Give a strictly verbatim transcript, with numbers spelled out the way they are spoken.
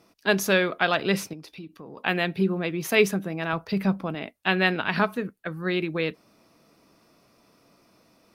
And so I like listening to people, and then people maybe say something and I'll pick up on it. And then I have the, a really weird